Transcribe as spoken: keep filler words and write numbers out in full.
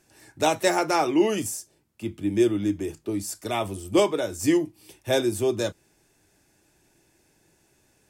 Da Terra da Luz, que primeiro libertou escravos no Brasil, realizou debates